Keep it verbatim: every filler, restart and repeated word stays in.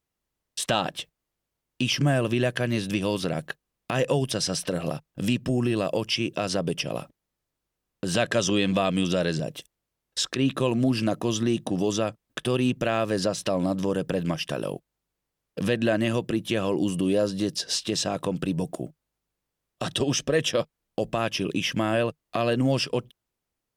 Stáť! Išmael vyľakane zdvihol zrak. Aj ovca sa strhla, vypúlila oči a zabečala. Zakazujem vám ju zarezať, skríkol muž na kozlíku voza, ktorý práve zastal na dvore pred maštaľou. Vedľa neho pritiahol uzdu jazdec s tesákom pri boku. A to už prečo? Opáčil Išmael, ale nôž od...